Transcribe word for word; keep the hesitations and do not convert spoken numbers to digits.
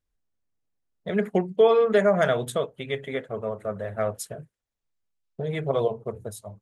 এমনি ফুটবল দেখা হয় না বুঝছো, ক্রিকেট টিকেট হালকা পাতলা দেখা হচ্ছে। তুমি কি ফলো করতেছো?